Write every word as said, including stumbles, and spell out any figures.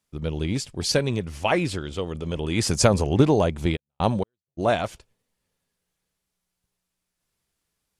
the Middle East. We're sending advisors over to the Middle East. It sounds a little like Vietnam, where left.